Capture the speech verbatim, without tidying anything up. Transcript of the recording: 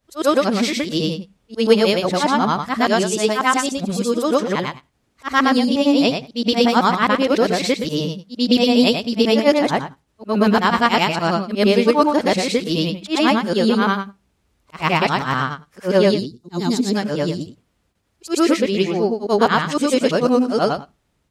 做成视频，因为没有什么，他要一些他心从做做出来。他们一边一边忙他别做视频，一边一边跟着。我们把他改成免费播客的视频，这样可以吗？改吗？可以，当然可以。就是比如我把出去做功课。